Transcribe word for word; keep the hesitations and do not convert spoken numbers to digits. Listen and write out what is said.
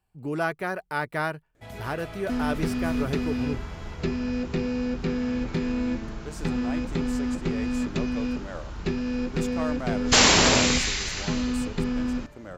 गोलाकार आकार भारतीय आविष्कार रहेको हुनु। This is a nineteen sixty-eight Sunoco Camaro. This car matters because it is one of the six Penske Camaros.